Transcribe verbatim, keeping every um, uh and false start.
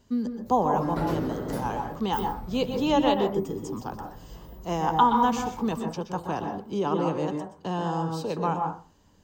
bara vara med mig på det här. Kom igen, ge, ge det lite tid som sagt. Eh, annars så kommer jag fortsätta själv i all evighet. Eh, så är det bara.